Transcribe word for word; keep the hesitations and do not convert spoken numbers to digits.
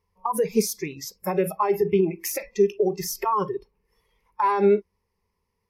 other histories that have either been accepted or discarded. Um,